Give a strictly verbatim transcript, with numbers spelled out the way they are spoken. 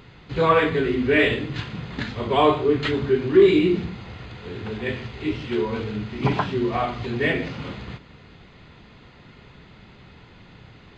historical event about which you can read in the next issue or the issue after next.